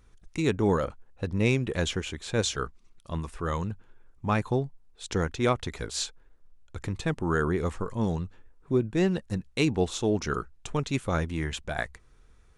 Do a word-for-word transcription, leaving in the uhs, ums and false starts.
Theodora had named as her successor on the throne Michael Stratioticus, a contemporary of her own who had been an able soldier twenty-five years back.